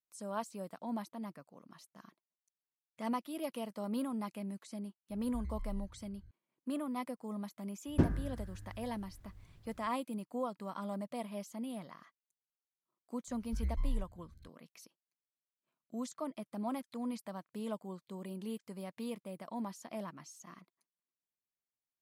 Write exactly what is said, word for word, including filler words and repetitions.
katsoo asioita omasta näkökulmastaan. Tämä kirja kertoo minun näkemykseni ja minun kokemukseni, minun näkökulmastani siitä piilotetusta elämästä, jota äitini kuoltua aloimme perheessäni elää. Kutsunkin sitä piilokulttuuriksi. Uskon, että monet tunnistavat piilokulttuuriin liittyviä piirteitä omassa elämässään.